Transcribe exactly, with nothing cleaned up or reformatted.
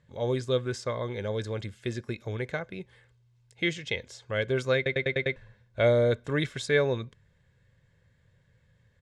always loved this song and always want to physically own a copy, here's your chance, right? There's like, like, like, like uh, three for sale on the